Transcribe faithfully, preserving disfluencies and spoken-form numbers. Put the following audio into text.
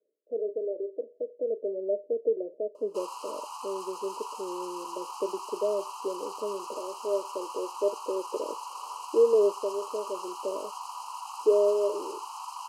Para el escenario perfecto le tomo una foto y la saco y ya está. Eh, yo siento que las películas tienen como un trabajo bastante fuerte detrás y me gusta mucho el resultado. Que